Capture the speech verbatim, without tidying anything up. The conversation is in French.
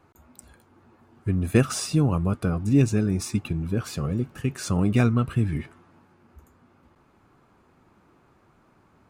Une version à moteur diesel ainsi qu'une version électrique sont également prévues.